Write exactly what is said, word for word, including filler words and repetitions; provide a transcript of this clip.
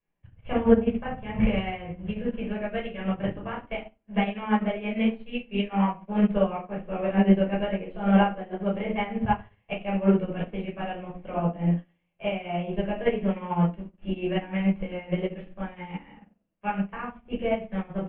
Siamo soddisfatti anche di tutti i giocatori che hanno preso parte, dai no dagli N C fino appunto a questo grande giocatore che ci ha onorato della sua presenza e che ha voluto partecipare al nostro Open. E i giocatori sono tutti veramente delle persone fantastiche, stiamo